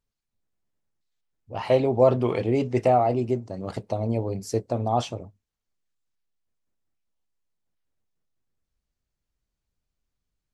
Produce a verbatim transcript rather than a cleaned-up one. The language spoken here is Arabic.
وحلو برضو، الريت بتاعه عالي جدا، واخد تمانية فاصلة ستة من عشرة.